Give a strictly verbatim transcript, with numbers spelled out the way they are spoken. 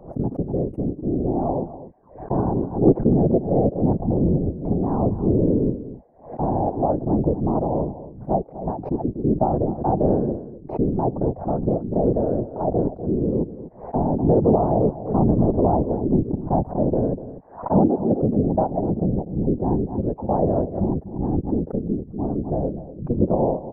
which we know that the campaign can now use uh, large language models like ChatGPT, Bard, and others to micro-target voters, either to uh, mobilize, counter-mobilize, or even suppress voters. I wonder if you're thinking about anything that can be done to require transparency for these forms of digital